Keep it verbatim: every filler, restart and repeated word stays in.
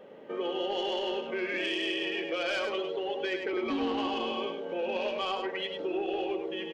L'on fuit vers son éclat comme un ruisseau qui